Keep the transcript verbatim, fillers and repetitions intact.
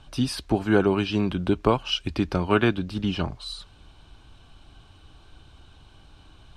Tis, pourvu à l'origine de deux porches, était un relais de diligence.